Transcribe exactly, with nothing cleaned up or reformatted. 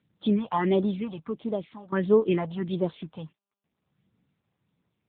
destiné à analyser les populations d'oiseaux et la biodiversité.